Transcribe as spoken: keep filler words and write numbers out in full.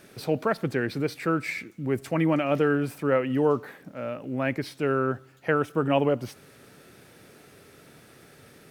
This whole presbytery, so this church with twenty-one others throughout York, uh, Lancaster, Harrisburg, and all the way up to